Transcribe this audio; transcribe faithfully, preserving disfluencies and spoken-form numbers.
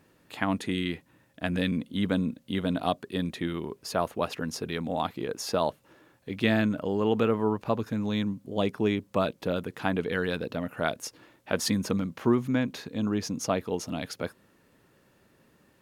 County, and then even even up into southwestern city of Milwaukee itself. Again, a little bit of a Republican lean likely, but uh, the kind of area that Democrats have seen some improvement in recent cycles, and I expect